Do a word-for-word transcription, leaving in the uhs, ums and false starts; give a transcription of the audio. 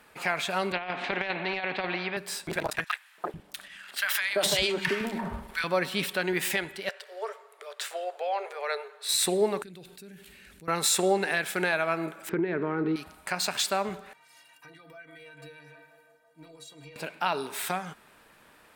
kanske andra förväntningar utav livet. Träffade jag sig och Stig. Vi har varit gifta nu i femtioett år. Vi har två barn. Vi har en son och en dotter. Vår son är för närvarande, för närvarande i Kazakstan. Han jobbar med något som heter Alfa.